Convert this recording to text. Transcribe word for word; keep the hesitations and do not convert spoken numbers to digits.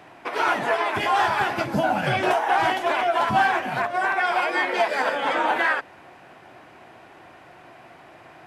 God damn it, that's the corner.